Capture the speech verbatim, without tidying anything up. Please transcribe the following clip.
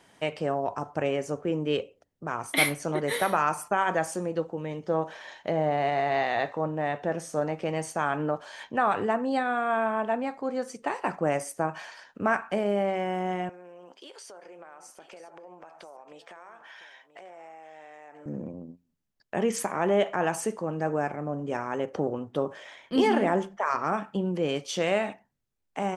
e che ho appreso, quindi basta, mi sono detta: "Basta, adesso mi documento, ehm, con persone che ne sanno." No, la mia la mia curiosità era questa, ma, ehm, io son rimasta che la bomba atomica, ehm, risale alla seconda guerra mondiale, punto. In Mh-mh. realtà, invece, è